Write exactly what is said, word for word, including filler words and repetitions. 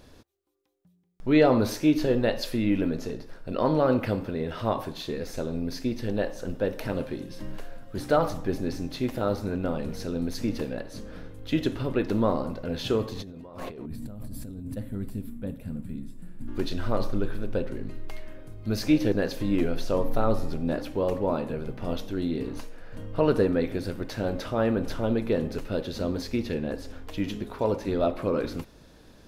We are Mosquito Nets For You Limited, an online company in Hertfordshire selling mosquito nets and bed canopies. We started business in two thousand nine selling mosquito nets. Due to public demand and a shortage in the market, we started selling decorative bed canopies, which enhance the look of the bedroom. Mosquito Nets For You have sold thousands of nets worldwide over the past three years. Holiday makers have returned time and time again to purchase our mosquito nets due to the quality of our products.